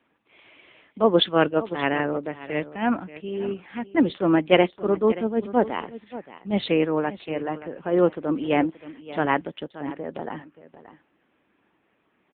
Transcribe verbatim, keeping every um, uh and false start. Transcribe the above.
Babos Varga Kláráról beszéltem, aki, hát nem is tudom, hogy gyerekkorod óta vagy vadász? Mesélj róla, kérlek, ha jól tudom, ilyen családba csöppentél bele.